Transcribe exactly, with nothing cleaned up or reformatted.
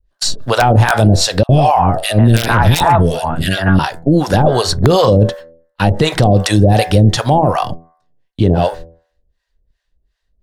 without having a cigar, and then I have one, and I'm like, ooh, that was good. I think I'll do that again tomorrow. You know,